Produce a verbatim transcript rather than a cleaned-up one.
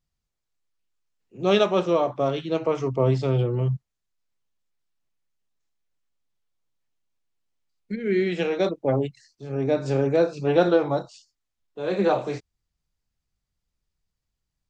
Non, il n'a pas joué à Paris, il n'a pas joué au Paris Saint-Germain. Oui, oui, oui, je regarde Paris. Je regarde, je regarde, je regarde leur match. C'est vrai que j'apprécie.